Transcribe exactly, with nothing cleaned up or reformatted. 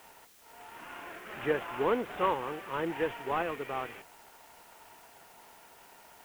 Just one song, I'm Just Wild About It.